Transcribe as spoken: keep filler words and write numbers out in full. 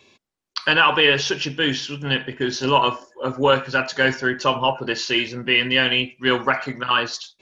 And that'll be a, such a boost, wouldn't it? Because a lot of, of work has had to go through Tom Hopper this season, being the only real recognised